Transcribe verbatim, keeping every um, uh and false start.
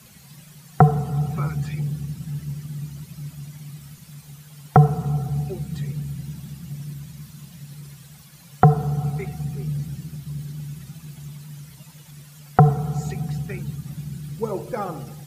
thirteen, fourteen, fifteen, sixteen. Well done.